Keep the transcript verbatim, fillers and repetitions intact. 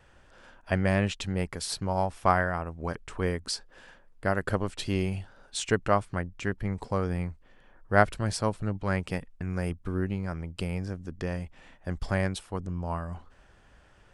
I managed to make a small fire out of wet twigs, got a cup of tea, stripped off my dripping clothing, wrapped myself in a blanket, and lay brooding on the gains of the day and plans for the morrow.